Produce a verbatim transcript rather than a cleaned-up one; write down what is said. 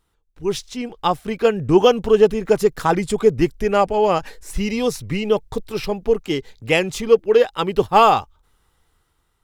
পশ্চিম African Dogon প্রজাতির কাছে খালি চোখে দেখতে না পাওয়া সিরিয়স বি নক্ষত্র সম্পর্কে জ্ঞান ছিল পড়ে আমি তো হাঁ!